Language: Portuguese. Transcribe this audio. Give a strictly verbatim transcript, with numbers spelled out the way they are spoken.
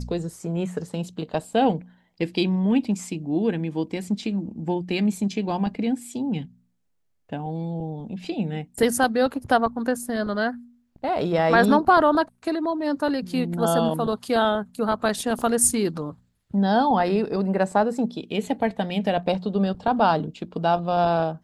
coisas sinistras sem explicação, eu fiquei muito insegura, me voltei a sentir, voltei a me sentir igual uma criancinha. Então, enfim, né? Sem saber o que estava acontecendo, né? É, e Mas não aí, parou naquele momento ali que, que você me não, falou que, a, que o rapaz tinha falecido. não, aí o engraçado assim que esse apartamento era perto do meu trabalho, tipo, dava